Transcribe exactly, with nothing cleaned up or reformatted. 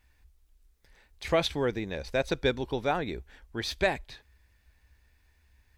Trustworthiness, that's a biblical value. Respect.